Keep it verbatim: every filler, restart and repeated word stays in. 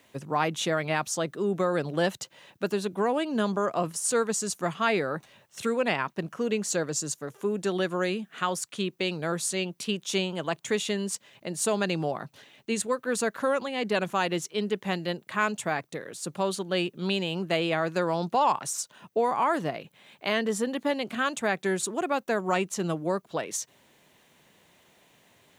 with ride-sharing apps like Uber and Lyft, but there's a growing number of services for hire through an app, including services for food delivery, housekeeping, nursing, teaching, electricians, and so many more. These workers are currently identified as independent contractors, supposedly meaning they are their own boss. Or are they? And as independent contractors, what about their rights in the workplace?